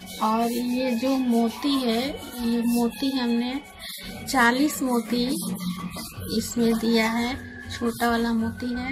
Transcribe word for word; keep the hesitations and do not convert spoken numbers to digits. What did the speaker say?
और ये जो मोती है, ये मोती हमने चालीस मोती इसमें दिया है, छोटा वाला मोती है।